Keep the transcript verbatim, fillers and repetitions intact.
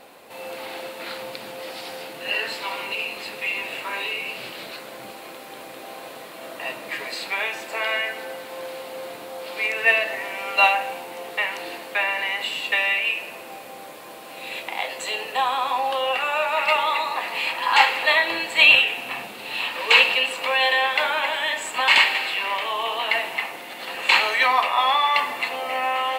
There's no need to be afraid at Christmas time. We let in light and banish shade. And in our world of plenty, we can spread our smile of joy. Throw your arms around